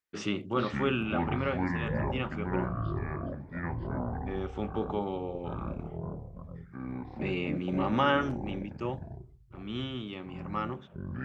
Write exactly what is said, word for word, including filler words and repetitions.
Sí, bueno, fue la Bueno, primera vez fue que salí de la Argentina, fui a primera Perú. vez que salí de Argentina, fui a Perú. Eh, fue un poco... mm, Eh, fue un eh, mi poco... mamá me invitó a mí y a mis hermanos